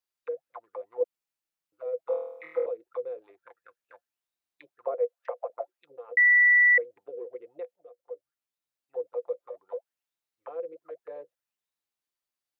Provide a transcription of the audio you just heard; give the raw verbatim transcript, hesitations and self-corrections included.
Húzza nyolc. Zárta a Itka mellé fektesse. Itt van egy csapat az imádaidból, hogy ne unatkozz, mondta kacagva. Bármit megtehet,